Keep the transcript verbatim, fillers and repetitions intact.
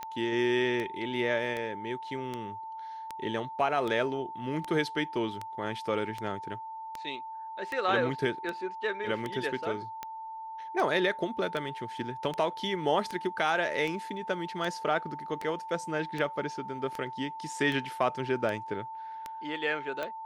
porque ele é meio que um... Ele é um paralelo muito respeitoso com a história original, entendeu? Sim. Mas sei lá, ele é eu, muito, eu sinto que é meio ele é muito filha, respeitoso. Sabe? Não, ele é completamente um filler. Então tal que mostra que o cara é infinitamente mais fraco do que qualquer outro personagem que já apareceu dentro da franquia que seja de fato um Jedi, entendeu? E ele é um Jedi?